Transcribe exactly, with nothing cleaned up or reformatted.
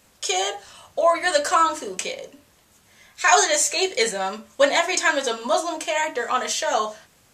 kid or you're the Kung Fu kid. How is it escapism when every time there's a Muslim character on a show,